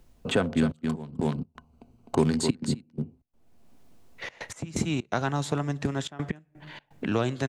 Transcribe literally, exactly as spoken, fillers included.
Champions con, con, con el City. Sí, sí, ha ganado solamente una Champions. Lo ha intentado